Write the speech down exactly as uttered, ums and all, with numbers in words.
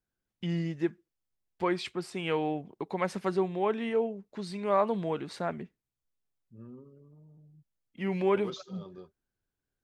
E depois, tipo assim, eu, eu começo a fazer o molho e eu cozinho lá no molho, sabe? Hum, E o tô molho, gostando.